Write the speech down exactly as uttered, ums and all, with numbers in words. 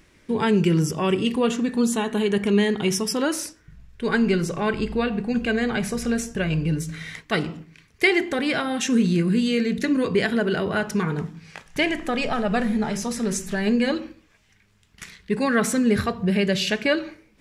two angles are equal شو بيكون ساعتها؟ هيدا كمان isosceles. two angles are equal بيكون كمان isosceles triangles. طيب ثالث طريقة شو هي؟ وهي اللي بتمرق بأغلب الأوقات معنا. ثالث طريقة لبرهن isosceles triangle بيكون راسم لي خط بهيدا الشكل